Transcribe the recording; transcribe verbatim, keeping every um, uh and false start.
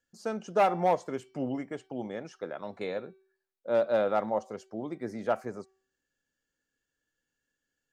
Santos dar mostras públicas, pelo menos, se calhar não quer, uh, uh, dar mostras públicas, e já fez a